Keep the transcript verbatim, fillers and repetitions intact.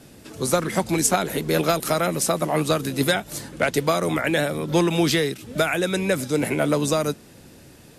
إصدار الحكم لصالحي بإلغاء القرار اللي صادر عن وزارة الدفاع باعتباره معناه ظلم وجير، ما على من نفذه نحن على وزارة